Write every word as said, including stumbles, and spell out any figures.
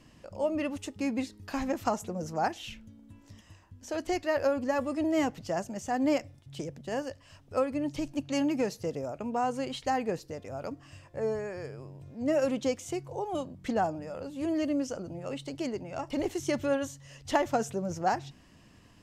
on bir buçuk gibi bir kahve faslımız var. Sonra tekrar örgüler, bugün ne yapacağız? Mesela ne şey yapacağız? Örgünün tekniklerini gösteriyorum, bazı işler gösteriyorum. Ee, ne öreceksek onu planlıyoruz. Yünlerimiz alınıyor, işte geliniyor. Teneffüs yapıyoruz, çay faslımız var.